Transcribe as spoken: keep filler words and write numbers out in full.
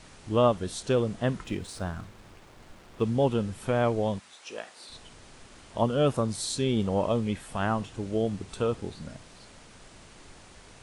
Love is still an emptier sound, the modern fair one's jest, on earth unseen or only found to warm the turtle's nest.